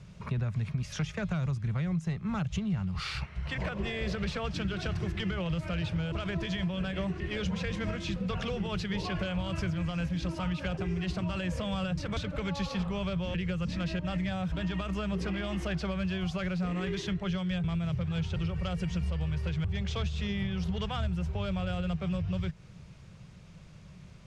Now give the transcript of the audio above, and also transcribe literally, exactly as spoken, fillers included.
Niedawnych mistrz świata rozgrywający Marcin Janusz. Kilka dni, żeby się odciąć od siatkówki było. Dostaliśmy prawie tydzień wolnego i już musieliśmy wrócić do klubu. Oczywiście te emocje związane z mistrzostwami świata gdzieś tam dalej są, ale trzeba szybko wyczyścić głowę, bo liga zaczyna się na dniach. Będzie bardzo emocjonująca i trzeba będzie już zagrać na najwyższym poziomie. Mamy na pewno jeszcze dużo pracy przed sobą. Jesteśmy w większości już zbudowanym zespołem, ale, ale na pewno nowych